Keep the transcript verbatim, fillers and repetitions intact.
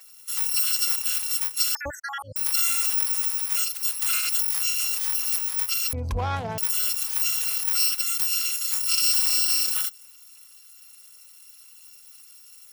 Is why I